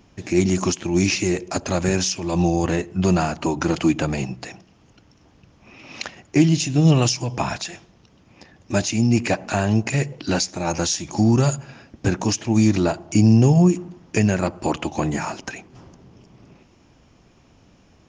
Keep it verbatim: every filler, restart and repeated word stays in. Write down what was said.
che egli costruisce attraverso l'amore donato gratuitamente. Egli ci dona la sua pace, ma ci indica anche la strada sicura per costruirla in noi e nel rapporto con gli altri.